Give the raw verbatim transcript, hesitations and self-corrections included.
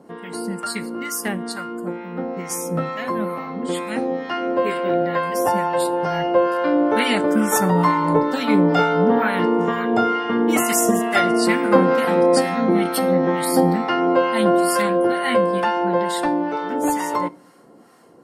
Çifti Selçuk Kapılı piyesinde rol almış ve birbirlerini sevmişler ve yakın zamanlarda yollarını ayırdılar. Biz de sizler için Hande Erçel'in ve Kerem Bürsin'in en güzel ve en yeni paylaşımlarını sizle